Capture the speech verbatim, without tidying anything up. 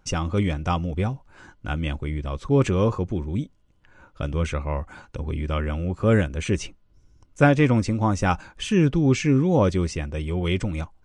想和远大目标，难免会遇到挫折和不如意，很多时候都会遇到忍无可忍的事情。在这种情况下，适度示弱就显得尤为重要。